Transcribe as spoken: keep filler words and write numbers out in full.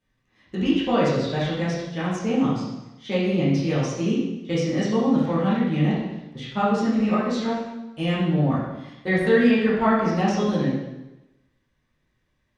The Beach Boys with special guest John Stamos, Shaggy and T L C, Jason Isbell and the four hundred Unit, the Chicago Symphony Orchestra, and more. Their thirty acre park is nestled in a